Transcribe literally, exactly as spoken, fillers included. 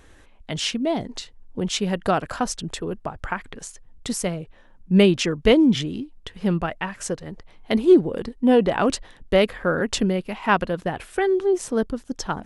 And she meant, when she had got accustomed to it by practice, to say Major Benjy to him by accident, and he would, no doubt, beg her to make a habit of that friendly slip of the tongue.